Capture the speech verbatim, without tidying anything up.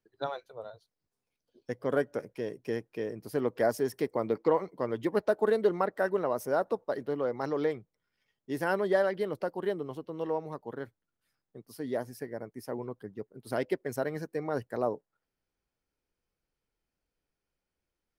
Precisamente para eso. Es correcto, que, que, que entonces lo que hace es que cuando el, cron, cuando el job está corriendo, él marca algo en la base de datos, entonces los demás lo leen. Y dicen, ah, no, ya alguien lo está corriendo, nosotros no lo vamos a correr. Entonces ya sí se garantiza uno que el job. Entonces hay que pensar en ese tema de escalado.